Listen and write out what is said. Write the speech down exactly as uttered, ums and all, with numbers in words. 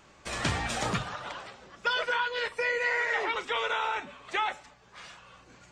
Something's wrong with the C D! What's going on? Just